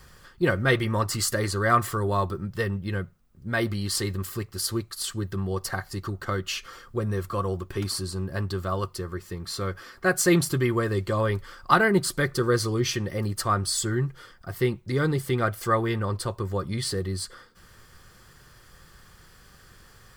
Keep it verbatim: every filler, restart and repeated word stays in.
you know, maybe Monty stays around for a while, but then, you know, maybe you see them flick the switch with the more tactical coach when they've got all the pieces and, and developed everything. So that seems to be where they're going. I don't expect a resolution anytime soon. I think the only thing I'd throw in on top of what you said is